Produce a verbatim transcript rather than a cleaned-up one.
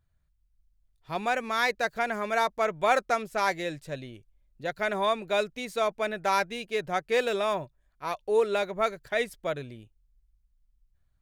हमर माय तखन हमरा पर बड़ तमसा गेल छलीह जखन हम गलतीसँ अपन दादीकेँ धकेललहुँ आ ओ लगभग खसि पड़लीह।